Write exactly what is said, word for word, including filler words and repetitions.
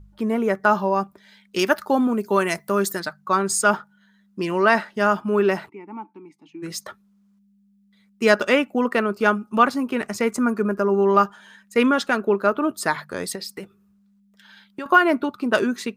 kaikki neljä tahoa eivät kommunikoineet toistensa kanssa minulle ja muille tietämättömistä syistä. Tieto ei kulkenut ja varsinkin seitsemänkymmentäluvulla se ei myöskään kulkeutunut sähköisesti. Jokainen tutkintayksikkö